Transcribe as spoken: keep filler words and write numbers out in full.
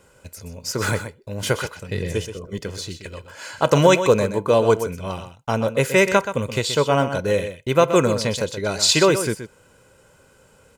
やつもすごい面白かったんで、ぜひとも見てほしいけど。あともう一個ね、僕は覚えてるのは、あの、エフエー カップの決勝かなんかで、リバプールの選手たちが白いスーツ